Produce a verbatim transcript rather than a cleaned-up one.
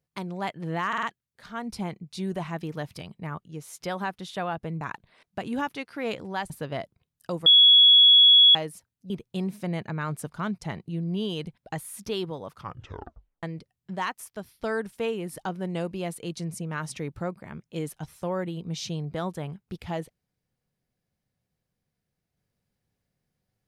and let that content do the heavy lifting. Now, you still have to show up in that, but you have to create less of it over because you need infinite amounts of content. You need a stable of content. And that's the third phase of the No B S Agency Mastery Program is authority machine building, because